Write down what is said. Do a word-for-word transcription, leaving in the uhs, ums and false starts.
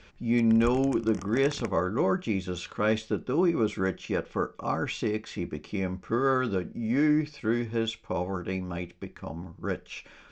You know the grace of our Lord Jesus Christ, that though he was rich, yet for our sakes he became poor, that you through his poverty might become rich.